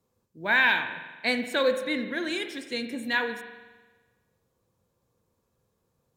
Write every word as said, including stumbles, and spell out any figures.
Wow. And so it's been really interesting 'cause now we've